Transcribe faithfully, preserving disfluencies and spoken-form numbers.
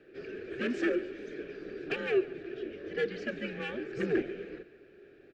Vincent? Oh, did I do something wrong?